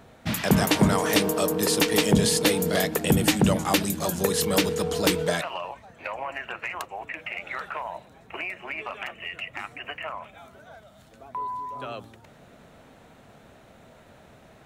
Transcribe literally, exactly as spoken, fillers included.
At that point, I'll hang up, disappear, and just stay back. And if you don't, I'll leave a voicemail with the playback. Hello, no one is available to take your call. Please leave a message after the tone. Dub.